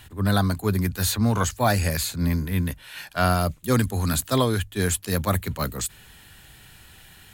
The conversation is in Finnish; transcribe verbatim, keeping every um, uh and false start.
kun elämme kuitenkin tässä murrosvaiheessa, niin, niin ää, Jouni puhui näistä taloyhtiöistä ja parkkipaikoista.